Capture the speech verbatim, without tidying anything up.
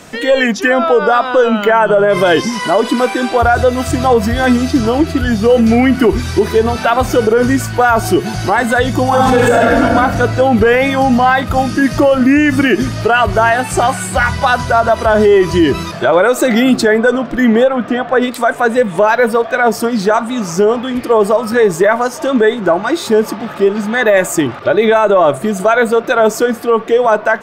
Aquele tempo da pancada, né, velho? Na última temporada, no finalzinho, a gente não utilizou muito, porque não tava sobrando espaço. Mas aí, como o adversário não marca tão bem, o Maicon ficou livre pra dar essa sapatada pra rede. E agora é o seguinte, ainda no primeiro tempo, a gente vai fazer várias alterações, já visando entrosar os reservas também. Dar uma chance, porque eles merecem. Tá ligado, ó? Fiz várias alterações, troquei o ataque